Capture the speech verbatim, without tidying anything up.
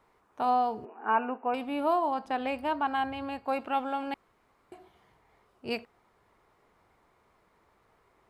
तो आलू कोई भी हो वो चलेगा, बनाने में कोई प्रॉब्लम नहीं। एक